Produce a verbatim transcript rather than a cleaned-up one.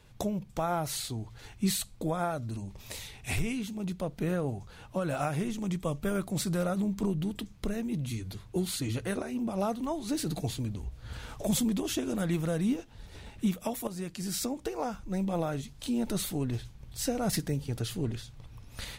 compasso, esquadro, resma de papel. Olha, a resma de papel é considerada um produto pré-medido, ou seja, ela é embalado na ausência do consumidor. O consumidor chega na livraria e, ao fazer a aquisição, tem lá na embalagem quinhentas folhas. Será se tem quinhentas folhas?